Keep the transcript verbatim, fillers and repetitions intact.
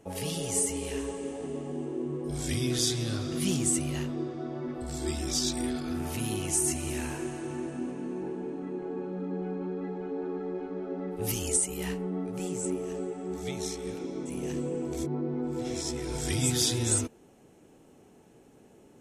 Vizja. Vizja. Vizja. Vizja. Vizja. Vizja. Vizja. Vizja. Vizja. Vizja.